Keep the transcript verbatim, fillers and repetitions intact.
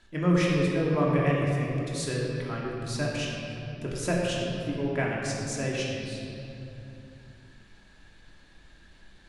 Emotion is no longer anything but a certain kind of perception, the perception of the organic sensations.